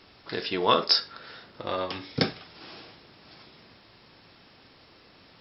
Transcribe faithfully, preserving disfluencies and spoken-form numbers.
if you want. Um,